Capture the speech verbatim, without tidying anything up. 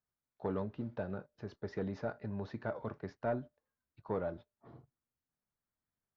Colón Quintana se especializa en música orquestal y coral.